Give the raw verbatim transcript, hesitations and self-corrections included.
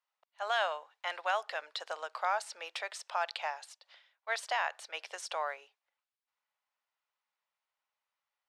Hello, and welcome to the Lacrosse Matrix podcast, where stats make the story.